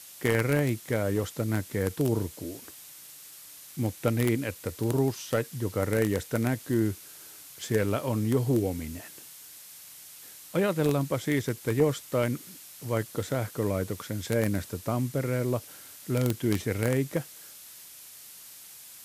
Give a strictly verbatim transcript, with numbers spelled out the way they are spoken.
Näkee reikää, josta näkee Turkuun, mutta niin, että Turussa, joka reiästä näkyy, siellä on jo huominen. Ajatellaanpa siis, että jostain, vaikka sähkölaitoksen seinästä Tampereella, löytyisi reikä,